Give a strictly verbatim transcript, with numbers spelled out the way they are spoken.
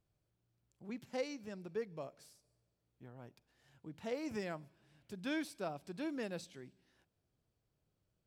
We pay them the big bucks. You're right. We pay them to do stuff, to do ministry.